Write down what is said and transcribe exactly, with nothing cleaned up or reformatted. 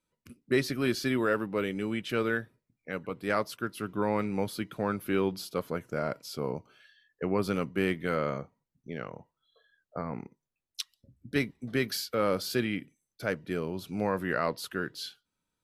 basically a city where everybody knew each other, yeah, but the outskirts were growing, mostly cornfields, stuff like that. So it wasn't a big, uh, you know, um, big, big uh, city type deal. It was more of your outskirts.